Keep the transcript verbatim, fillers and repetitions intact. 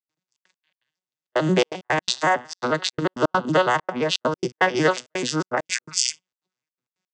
També ha estat seleccionador de l'Aràbia Saudita i dels Països Baixos.